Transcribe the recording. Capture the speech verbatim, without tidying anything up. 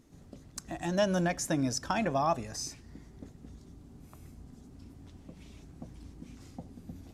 And then the next thing is kind of obvious.